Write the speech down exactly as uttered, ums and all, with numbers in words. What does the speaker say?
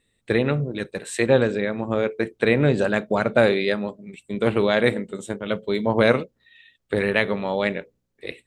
Estreno, la tercera la llegamos a ver de estreno y ya la cuarta vivíamos en distintos lugares, entonces no la pudimos ver, pero era como, bueno,